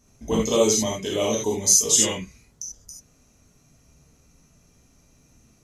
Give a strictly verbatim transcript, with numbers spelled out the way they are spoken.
se encuentra desmantelada como estación.